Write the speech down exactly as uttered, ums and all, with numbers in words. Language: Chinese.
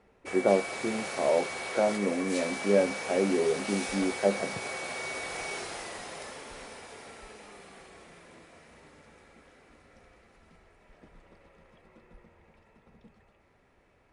直到清朝干隆年间才有人定期开垦。